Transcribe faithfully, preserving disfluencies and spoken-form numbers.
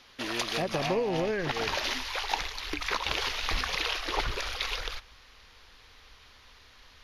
That's a bull there.